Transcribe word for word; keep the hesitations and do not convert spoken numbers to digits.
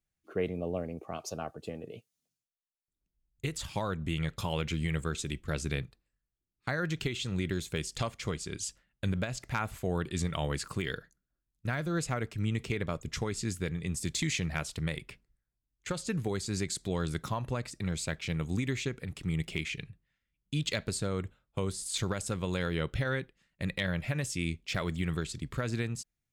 creating the learning prompts and opportunity. It's hard being a college or university president. Higher education leaders face tough choices, and the best path forward isn't always clear. Neither is how to communicate about the choices that an institution has to make. Trusted Voices explores the complex intersection of leadership and communication. Each episode, hosts Teresa Valerio Parrott and Aaron Hennessy chat with university presidents,